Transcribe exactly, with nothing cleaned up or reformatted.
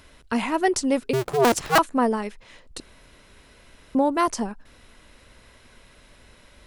I haven't lived in pools half my life. More matter.